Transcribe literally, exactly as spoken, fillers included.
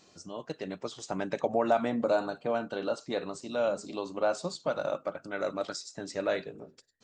¿no? Que tiene pues justamente como la membrana que va entre las piernas y las y los brazos para, para generar más resistencia al aire, ¿no?